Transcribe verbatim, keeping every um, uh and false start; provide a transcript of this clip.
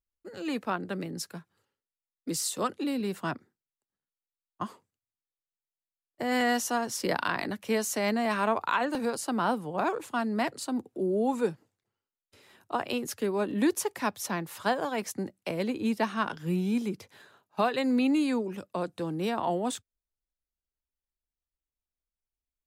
misundelig på andre mennesker. Misundelig lige frem. Oh. Æh, så siger Ejner, kære Sanne, jeg har dog aldrig hørt så meget vrøvl fra en mand som Ove. Og en skriver, lyt til kaptajn Frederiksen, alle I, der har rigeligt. Hold en minijul og doner overskud.